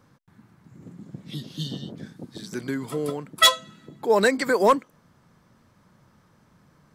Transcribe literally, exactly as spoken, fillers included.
This is the new horn. Go on then, give it one.